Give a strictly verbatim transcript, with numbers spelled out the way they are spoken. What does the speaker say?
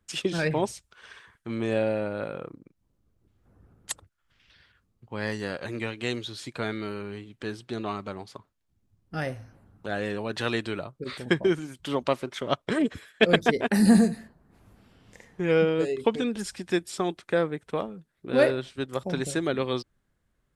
je Ouais. pense. Mais euh, ouais, il y a Hunger Games aussi quand même, euh, il pèse bien dans la balance, hein. Ouais, Allez, on va dire les deux là. je comprends. J'ai toujours pas fait de choix. Ok. Euh, Bah trop bien de écoute. discuter de ça en tout cas avec toi. Ouais, Euh, je vais devoir te laisser franchement. malheureusement.